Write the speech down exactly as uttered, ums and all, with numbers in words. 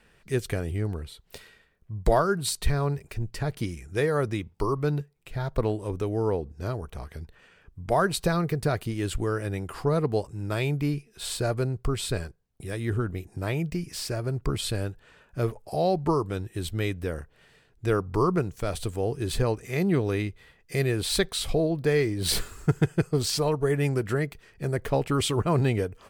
It's kind of humorous. Bardstown, Kentucky. They are the bourbon capital of the world. Now we're talking. Bardstown, Kentucky is where an incredible ninety-seven percent, yeah, you heard me, ninety-seven percent of all bourbon is made there. Their bourbon festival is held annually and is six whole days of celebrating the drink and the culture surrounding it.